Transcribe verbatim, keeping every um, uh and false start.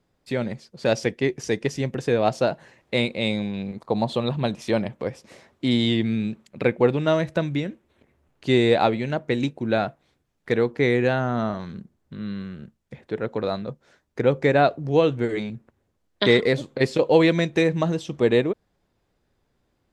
maldiciones. O sea, sé que, sé que siempre se basa en, en cómo son las maldiciones, pues. Y mm, recuerdo una vez también que había una película, creo que era, mm, estoy recordando, creo que era Wolverine, que Ajá. es, eso obviamente es más de superhéroes